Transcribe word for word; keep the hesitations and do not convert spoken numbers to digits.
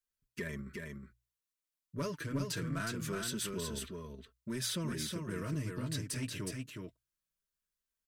Game. Game. Welcome, Welcome to Man, to man versus. World. World. We're sorry, we're sorry that we're unable we're to take, to your, take your